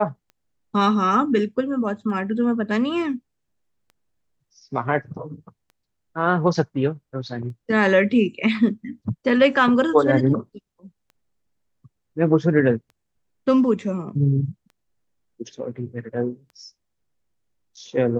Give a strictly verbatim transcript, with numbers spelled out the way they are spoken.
हाँ हाँ बिल्कुल, मैं बहुत स्मार्ट हूँ, तुम्हें पता नहीं है। स्मार्ट तो हाँ हो सकती हो रोशानी। चलो ठीक है। चलो एक काम करो, सबसे बोला पहले तुम नहीं। पूछो। मैं पूछू रिडल। तुम पूछो हाँ। हम्म, पूछो ठीक है रिडल। चलो।